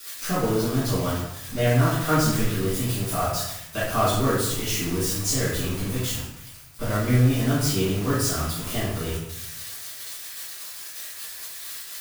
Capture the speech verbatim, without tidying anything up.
Trouble is a mental one. They are not concentratedly thinking thoughts that cause words to issue with sincerity and conviction, but are merely enunciating word sounds mechanically.